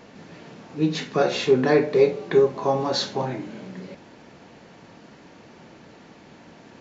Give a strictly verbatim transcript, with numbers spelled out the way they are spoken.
Which bus should I take to Commerce Point?